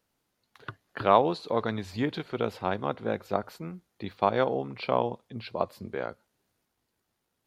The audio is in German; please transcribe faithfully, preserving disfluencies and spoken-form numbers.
Kraus organisierte für das Heimatwerk Sachsen die Feierohmdschau in Schwarzenberg.